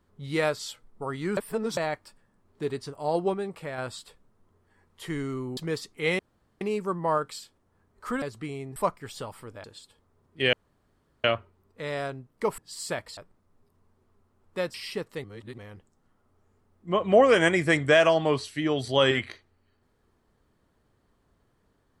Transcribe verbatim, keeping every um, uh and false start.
Yes, we're using the fact that it's an all-woman cast to dismiss any, any remarks as being fuck yourself for that. Yeah. Yeah. And go for sex. That shit thing, man. More than anything, that almost feels like